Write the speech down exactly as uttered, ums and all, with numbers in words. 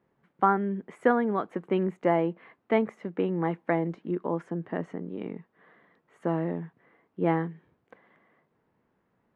fun, selling lots of things day. Thanks for being my friend, you awesome person, you. So, yeah.